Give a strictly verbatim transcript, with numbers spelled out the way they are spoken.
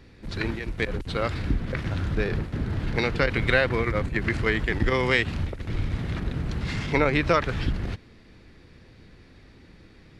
It's Indian parents, so they're gonna try to grab hold of you before you can go away. You know, he thought